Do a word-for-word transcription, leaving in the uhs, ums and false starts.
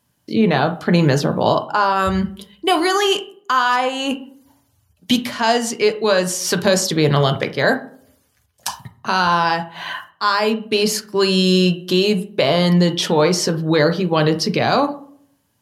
you know, pretty miserable. Um, no, really, I, because it was supposed to be an Olympic year, uh, I basically gave Ben the choice of where he wanted to go.